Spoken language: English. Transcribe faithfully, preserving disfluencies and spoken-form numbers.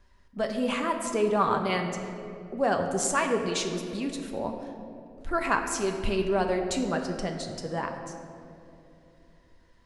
But he had stayed on, and, well, decidedly she was beautiful. Perhaps he had paid rather too much attention to that.